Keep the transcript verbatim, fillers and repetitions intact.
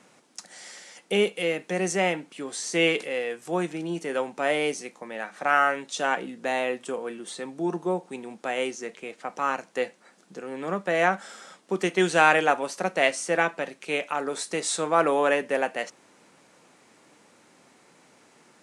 E eh, per esempio se eh, voi venite da un paese come la Francia, il Belgio o il Lussemburgo, quindi un paese che fa parte dell'Unione Europea, potete usare la vostra tessera perché ha lo stesso valore della tessera